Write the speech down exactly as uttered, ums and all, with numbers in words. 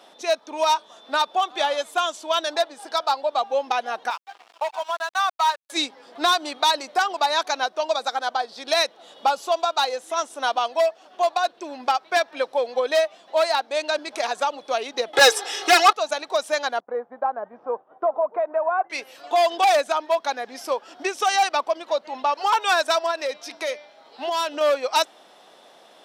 T trois na pompe ya essence wana nde bisika bango babomba naka. Okomona na bati na mibali tango bayaka na tongo bazaka na ba gilet basomba ba essence na bango po batumba peuple congolais oya benga mike hazamu to aide pesa yango tozali ko senga na president na biso tokokende wapi Kongo ezamboka na biso biso ye bakomi ko tumba mwana aza mwana etike mwana oyo